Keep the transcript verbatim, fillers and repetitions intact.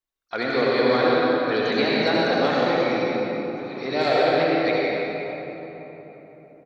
Habiendo dormido mal, pero tenían tanta magia que era un espectáculo.